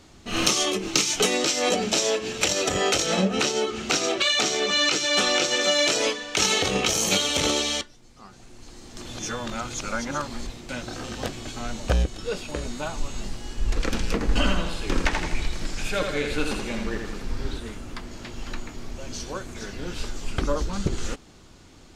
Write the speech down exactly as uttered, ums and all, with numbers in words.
Zero now, so I can spend time on this one and that one. Let's see. Showcase this again briefly. Here's the thing to work. Here it is. Start one.